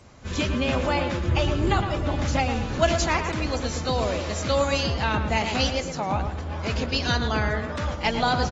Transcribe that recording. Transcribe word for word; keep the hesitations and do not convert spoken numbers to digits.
Getting their way, ain't nothing gonna change. What attracted me was the story. The story um, that hate is taught, it can be unlearned, and love is